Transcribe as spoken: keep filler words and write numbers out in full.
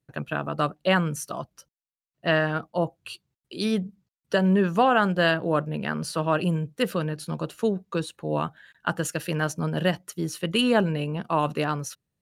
prövad av en stat. Eh, och i den nuvarande ordningen så har inte funnits något fokus på att det ska finnas någon rättvis fördelning av det ansvar